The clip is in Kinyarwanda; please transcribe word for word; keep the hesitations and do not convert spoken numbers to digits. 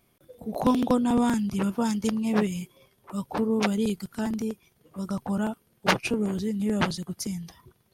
kuko ngo n'abandi bavandimwe be bakuru bariga kandi bagakora ubucuruzi ntibibabuze gutsinda